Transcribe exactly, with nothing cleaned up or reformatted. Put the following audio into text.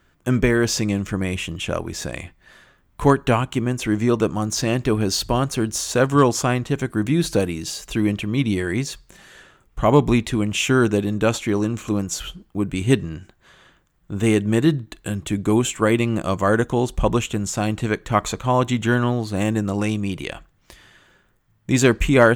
embarrassing information, shall we say. Court documents reveal that Monsanto has sponsored several scientific review studies through intermediaries, probably to ensure that industrial influence would be hidden. They admitted to ghostwriting of articles published in scientific toxicology journals and in the lay media. These are P R